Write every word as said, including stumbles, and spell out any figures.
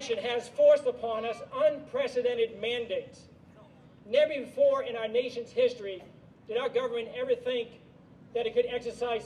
has forced upon us unprecedented mandates. Never before in our nation's history did our government ever think that it could exercise